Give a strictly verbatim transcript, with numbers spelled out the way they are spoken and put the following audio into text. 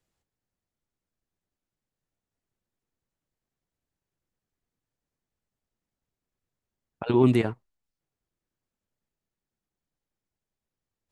Algún día.